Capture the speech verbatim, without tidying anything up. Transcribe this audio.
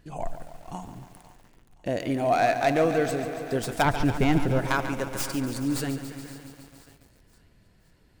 Um, uh, you know, I, I know there's a there's a faction of fans that are happy that this team is losing.